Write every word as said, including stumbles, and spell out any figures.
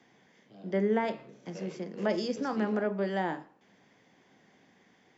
the light especially but it's not memorable lah